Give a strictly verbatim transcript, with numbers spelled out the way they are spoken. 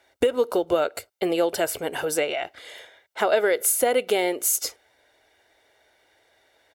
biblical book in the Old Testament, Hosea. However, it's set against